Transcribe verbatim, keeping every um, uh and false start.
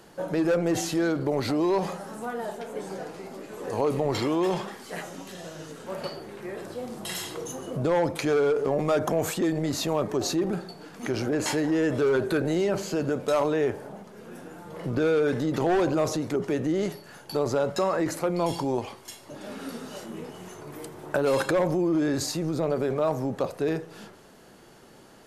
Mesdames, Messieurs, bonjour. Rebonjour. Donc, euh, on m'a confié une mission impossible que je vais essayer de tenir, c'est de parler de Diderot et de l'encyclopédie dans un temps extrêmement court. Alors, quand vous, si vous en avez marre, vous partez.